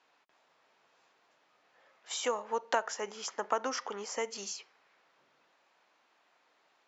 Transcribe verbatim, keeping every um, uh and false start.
все вот так садись на подушку не садись